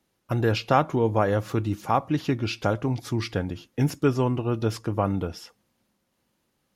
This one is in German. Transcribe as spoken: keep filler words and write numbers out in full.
An der Statue war er für die farbliche Gestaltung zuständig, insbesondere des Gewandes.